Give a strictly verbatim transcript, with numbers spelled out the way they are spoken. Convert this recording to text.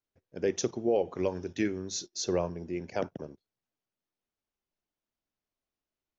and they took a walk along the dunes surrounding the encampment.